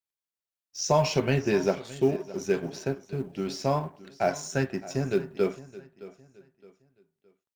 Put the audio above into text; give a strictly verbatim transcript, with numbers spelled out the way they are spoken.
cent chemin des Arceaux, zéro sept, deux cents à Saint-Étienne-d'Oft.